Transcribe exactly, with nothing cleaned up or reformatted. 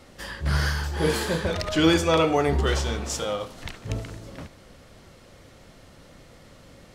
Julie's not a morning person, so